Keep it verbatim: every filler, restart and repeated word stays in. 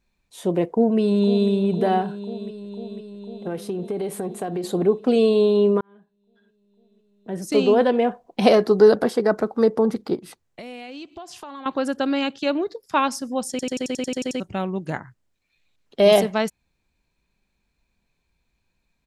sobre a comida. Eu achei interessante saber sobre o clima. Mas eu tô Sim. doida mesmo. É, eu tô doida pra chegar pra comer pão de queijo. É, e posso te falar uma coisa também, aqui é muito fácil você para alugar. Você É, vai